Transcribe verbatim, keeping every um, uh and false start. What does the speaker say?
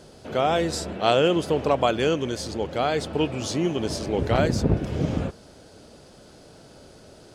Locais, há anos estão trabalhando nesses locais, produzindo nesses locais.